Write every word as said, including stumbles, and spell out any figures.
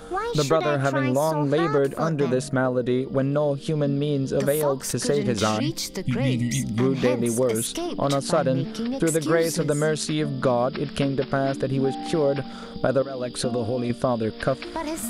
The brother, having long so labored under them? this malady, when no human means availed to save his eye, grew daily worse. On a sudden, through the grace of the mercy of God, it came to pass that he was cured by the relics of the Holy Father Cuff.